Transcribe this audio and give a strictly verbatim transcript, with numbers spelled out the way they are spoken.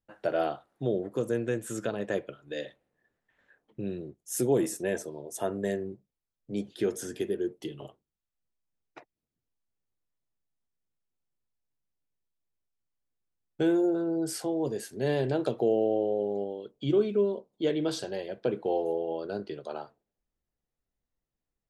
だったら、もう僕は全然続かないタイプなんで、うん、すごいですね、そのさんねん日記を続けてるっていうのは。うーん、そうですね。なんかこう、いろいろやりましたね。やっぱりこう、なんていうのかな。